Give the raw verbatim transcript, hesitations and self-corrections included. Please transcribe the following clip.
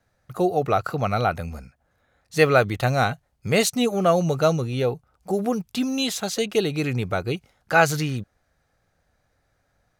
खौ अब्ला खोमाना लादोंमोन, जेब्ला बिथाङा मेचनि उनाव मोगा-मोगियाव गुबुन टीमनि सासे गेलेगिरिनि बागै गाज्रि